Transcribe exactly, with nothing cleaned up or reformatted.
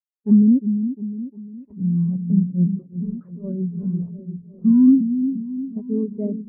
A minute, a minute, a minute, a minute, a minute, has entered the story room. Several dead